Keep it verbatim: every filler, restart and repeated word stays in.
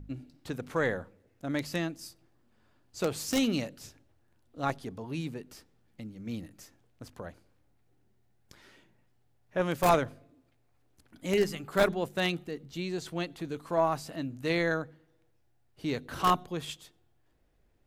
to the prayer. That makes sense? So sing it like you believe it and you mean it. Let's pray. Heavenly Father, it is incredible to think that Jesus went to the cross and there he accomplished